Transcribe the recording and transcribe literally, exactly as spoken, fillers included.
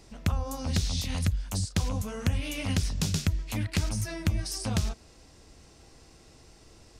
All this shit is overrated. Here comes the new stuff.